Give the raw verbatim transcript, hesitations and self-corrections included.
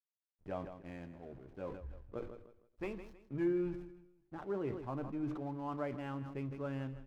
junk and holders. So, but Saints news, not really a ton of news going on right now in Saints land.